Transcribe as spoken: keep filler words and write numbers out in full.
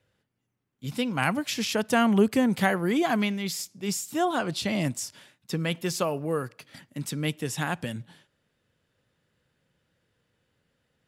You think Mavericks should shut down Luka and Kyrie? I mean, they, they still have a chance to make this all work and to make this happen.